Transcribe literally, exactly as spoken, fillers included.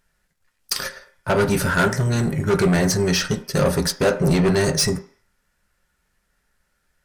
Aber die Verhandlungen über gemeinsame Schritte auf Expertenebene sind